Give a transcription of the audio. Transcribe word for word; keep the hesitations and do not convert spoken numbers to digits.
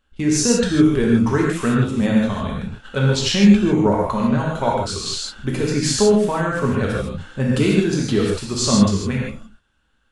He is said to have been a great friend of mankind, and was chained to a rock on Mount Caucasus because he stole fire from heaven and gave it as a gift to the sons of men.